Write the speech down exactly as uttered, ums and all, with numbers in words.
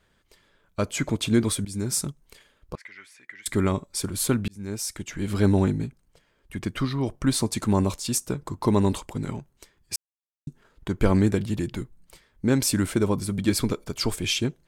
As-tu continué dans ce business? Parce que je sais que jusque-là, c'est le seul business que tu aies vraiment aimé. Tu t'es toujours plus senti comme un artiste que comme un entrepreneur. Et ça te permet d'allier les deux. Même si le fait d'avoir des obligations t'a toujours fait chier,